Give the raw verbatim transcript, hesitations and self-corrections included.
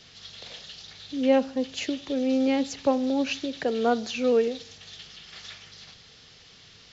Я хочу поменять помощника на джоя